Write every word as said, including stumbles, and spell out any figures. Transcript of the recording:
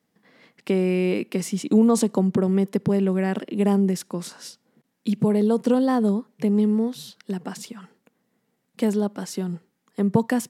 que, que si uno se compromete puede lograr grandes cosas. Y por el otro lado tenemos la pasión. ¿Qué es la pasión? En pocas